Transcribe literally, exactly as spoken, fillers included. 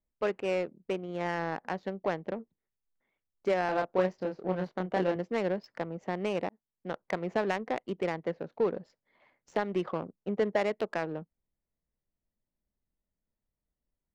porque venía a su encuentro. Llevaba puestos unos pantalones negros, camisa negra, no, camisa blanca y tirantes oscuros. Sam dijo, intentaré tocarlo.